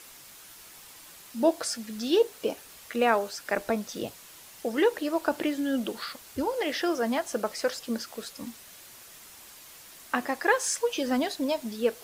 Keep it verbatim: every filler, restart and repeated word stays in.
Бокс в Дьеппе, Кляус Карпантье, увлек его капризную душу, и он решил заняться боксерским искусством. А как раз случай занес меня в Дьепп.